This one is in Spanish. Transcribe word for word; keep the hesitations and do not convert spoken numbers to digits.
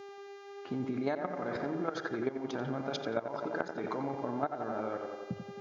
Quintiliano, por ejemplo, escribió muchas notas pedagógicas de cómo formar al orador.